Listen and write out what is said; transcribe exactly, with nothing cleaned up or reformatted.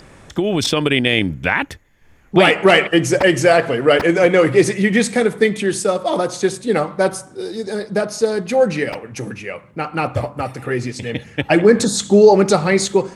school with somebody named that? Wait. Right, right, ex- exactly, right. And I know you just kind of think to yourself, "Oh, that's just you know, that's uh, that's uh, Giorgio, Giorgio, not not the not the craziest name." I went to school. I went to high school.